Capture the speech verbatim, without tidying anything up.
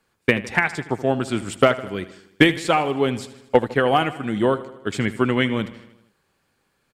Fantastic performances, respectively. Big, solid wins over Carolina for New York, or excuse me, for New England.